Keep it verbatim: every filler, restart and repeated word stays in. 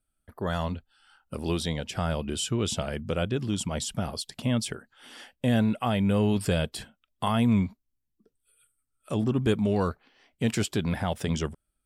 background of losing a child to suicide, but I did lose my spouse to cancer. And I know that I'm a little bit more interested in how things are